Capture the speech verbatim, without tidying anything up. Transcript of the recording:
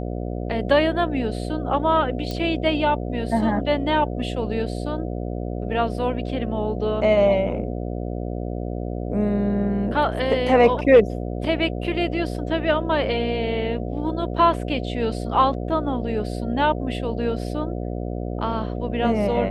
E, dayanamıyorsun ama bir şey de Hı yapmıyorsun hı. ve ne yapmış oluyorsun? Biraz zor bir kelime oldu. Ee, hmm, Ka- te- e, o tevekkül. tevekkül ediyorsun tabii ama e, bunu pas geçiyorsun, alttan alıyorsun. Ne yapmış oluyorsun? Ah, bu biraz zor. Ee,